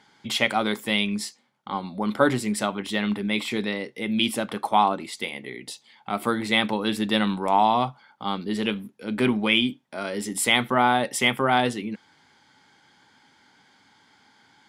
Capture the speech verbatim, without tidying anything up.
You check other things um, when purchasing salvage denim to make sure that it meets up to quality standards. Uh, for example, is the denim raw? Um, is it a, a good weight? Uh, is it sanforized? sanforized? You know,